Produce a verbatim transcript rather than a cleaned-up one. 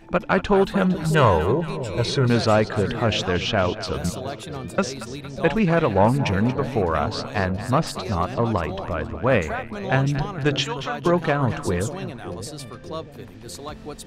But I told him no, as soon as I could hush their shouts of that we had a long journey before us and must not alight by the way. And the children broke out with,